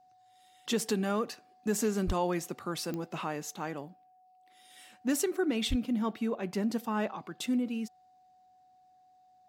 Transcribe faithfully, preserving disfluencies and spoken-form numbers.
Just a note, this isn't always the person with the highest title. This information can help you identify opportunities